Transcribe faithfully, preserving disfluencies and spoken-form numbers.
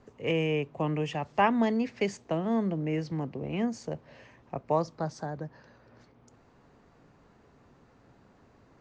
eh, quando já está manifestando mesmo a doença, após passada